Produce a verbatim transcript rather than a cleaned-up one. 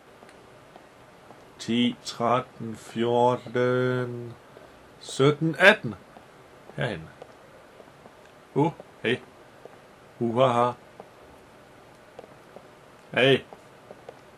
ti, tretten, fjorten, sytten, atten. Herhen. Uh, hey. Uhaha. Hey.